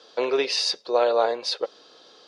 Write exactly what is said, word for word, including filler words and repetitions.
Langley's supply lines were